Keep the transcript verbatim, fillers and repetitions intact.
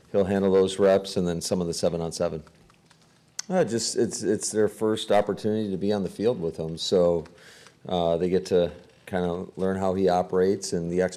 he'll handle those reps, and then some of the seven on seven. Uh, just it's it's their first opportunity to be on the field with him, so uh, they get to kind of learn how he operates and the